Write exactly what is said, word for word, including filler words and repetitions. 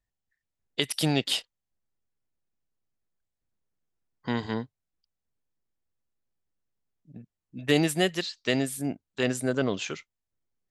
Etkinlik. Hı hı. Deniz nedir? Denizin deniz neden oluşur?